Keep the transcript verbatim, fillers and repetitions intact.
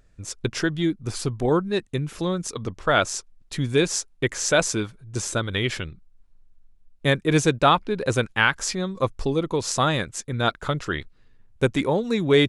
attribute the subordinate influence of the press to this excessive dissemination. And it is adopted as an axiom of political science in that country that the only way